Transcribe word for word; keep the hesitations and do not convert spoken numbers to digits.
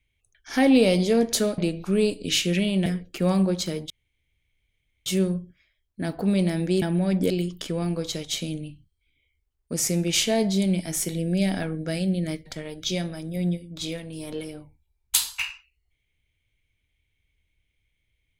Hali ya joto degree ishirini na kiwango cha juu na kumi na mbili na moja kiwango cha chini. Usimbishaji ni asilimia arobaini na tarajia manyunyu jioni ya leo.